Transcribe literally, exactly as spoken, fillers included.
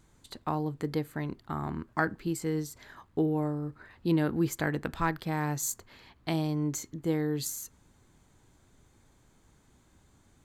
all of the different um, art pieces, or, you know, we started the podcast, and there's